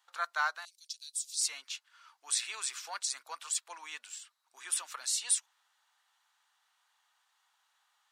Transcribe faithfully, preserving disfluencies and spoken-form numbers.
tratada em quantidade suficiente. Os rios e fontes encontram-se poluídos. O Rio São Francisco